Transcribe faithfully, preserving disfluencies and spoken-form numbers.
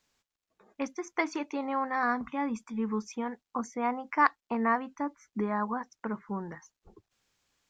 Esta especie tiene una amplia distribución oceánica en hábitats de aguas profundas.